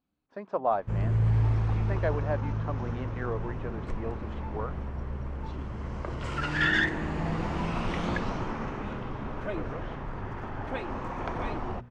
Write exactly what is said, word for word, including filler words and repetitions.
Saints alive, man. Do you think I would have you tumbling in here over each other's heels if she were? Crazy. Crazy. Crazy.